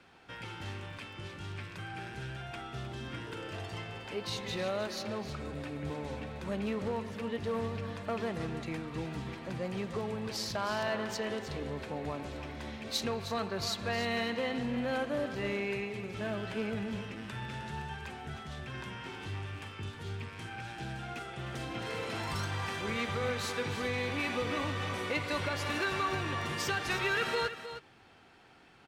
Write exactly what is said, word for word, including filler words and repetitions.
It's just no good anymore when you walk through the door of an empty room and then you go inside and set a table for one. It's no fun to spend another day without him. We burst a pretty balloon, it took us to the moon, such a beautiful